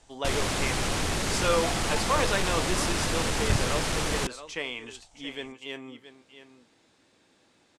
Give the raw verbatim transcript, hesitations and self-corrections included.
LEGO canon. So, as far as I know, this is still the case. I don't think it has changed, even in...